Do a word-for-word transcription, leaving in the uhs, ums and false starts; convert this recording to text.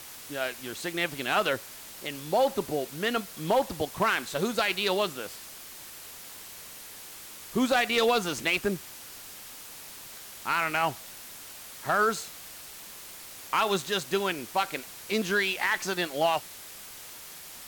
uh, your significant other in multiple minim multiple crimes. So whose idea was this? Whose idea was this, Nathan? I don't know. Hers? I was just doing fucking injury accident law.